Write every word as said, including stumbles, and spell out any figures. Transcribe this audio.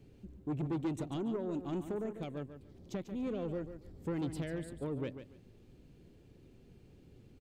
We can begin to unroll and unfold our cover, checking it over for any tears or rip.